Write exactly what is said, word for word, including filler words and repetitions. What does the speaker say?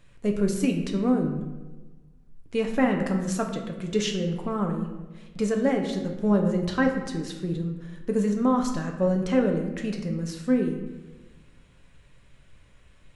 They proceed to Rome. The affair becomes the subject of judicial inquiry. It is alleged that the boy was entitled to his freedom because his master had voluntarily treated him as free.